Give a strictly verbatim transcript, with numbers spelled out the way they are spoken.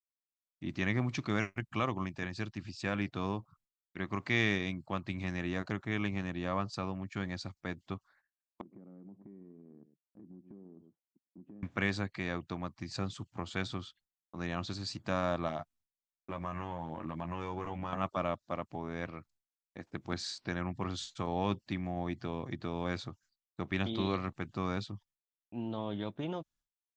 Y tiene que mucho que ver, claro, con la inteligencia artificial y todo. Pero yo creo que en cuanto a ingeniería, creo que la ingeniería ha avanzado mucho en ese aspecto. Porque ahora vemos que hay muchos, muchas empresas que automatizan sus procesos, donde ya no se necesita la, la mano, la mano de obra humana para, para poder este, pues, tener un proceso óptimo y todo, y todo eso. ¿Qué opinas tú al Y respecto de eso? no, yo opino.